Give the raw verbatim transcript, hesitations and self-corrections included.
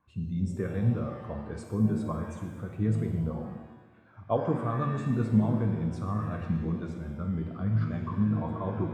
Im Dienst der Länder kommt es bundesweit zu Verkehrsbehinderungen. Autofahrer müssen bis morgen in zahlreichen Bundesländern mit Einschränkungen auf Auto